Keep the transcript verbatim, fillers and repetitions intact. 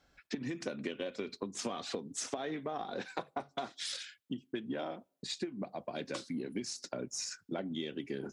den Hintern gerettet und zwar schon zweimal. Ich bin ja Stimmenarbeiter, wie ihr wisst, als langjährige